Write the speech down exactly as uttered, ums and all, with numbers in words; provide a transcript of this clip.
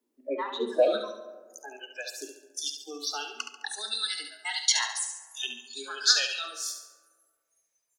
Edit cell and press the equal sign. Formula editor, edit tabs. And here it says